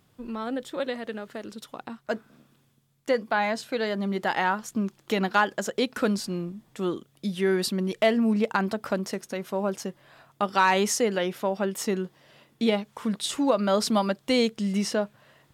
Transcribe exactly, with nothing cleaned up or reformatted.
Meget naturligt at have den opfattelse, tror jeg. Og den bias føler jeg nemlig, der er sådan generelt, altså ikke kun sådan, du ved, i Eurovision, men i alle mulige andre kontekster i forhold til at rejse, eller i forhold til, ja, kultur, mad, som om, at det ikke lige så